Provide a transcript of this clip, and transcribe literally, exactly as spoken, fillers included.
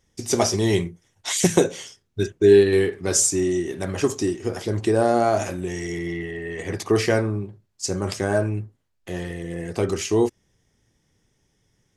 ست سبع سنين. بس بس لما شفت شوية افلام كده، لهيرت كروشان، سلمان خان، آه، تايجر شروف.